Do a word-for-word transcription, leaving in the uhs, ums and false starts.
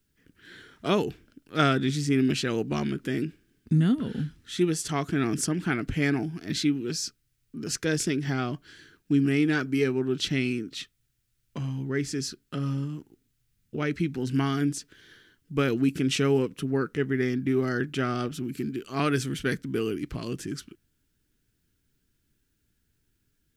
Oh, uh, did you see the Michelle Obama thing? No. She was talking on some kind of panel, and she was discussing how we may not be able to change uh, racist uh, white people's minds, but we can show up to work every day and do our jobs. We can do all this respectability politics.